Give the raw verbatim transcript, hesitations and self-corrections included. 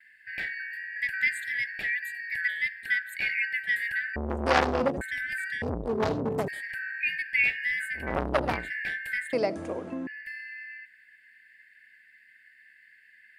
Electrode.